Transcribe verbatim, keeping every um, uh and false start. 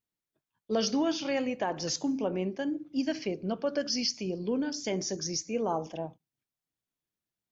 Les dues realitats es complementen i de fet no pot existir l'una sense existir l'altra.